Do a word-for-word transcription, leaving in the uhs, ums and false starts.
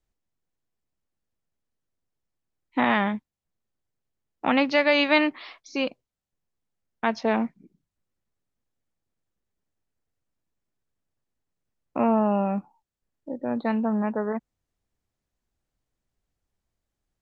হ্যাঁ, অনেক জায়গায় ইভেন সি আচ্ছা। ও, এটা জানতাম না তবে।